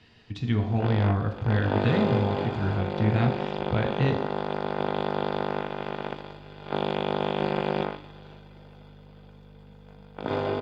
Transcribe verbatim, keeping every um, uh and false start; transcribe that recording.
to do a holy hour of prayer every day, and we'll walk you through how to do that. But it